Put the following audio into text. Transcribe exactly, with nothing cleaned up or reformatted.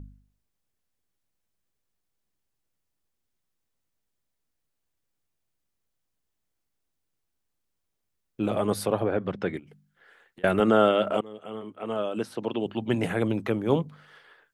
لا انا الصراحه بحب ارتجل. يعني انا انا انا انا لسه برضو مطلوب مني حاجه من كام يوم.